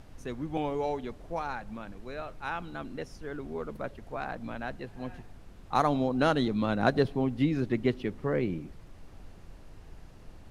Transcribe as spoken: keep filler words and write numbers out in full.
Say, we want all your quiet money. Well, I'm not necessarily worried about your quiet money. I just want you, I don't want none of your money. I just want Jesus to get your praise.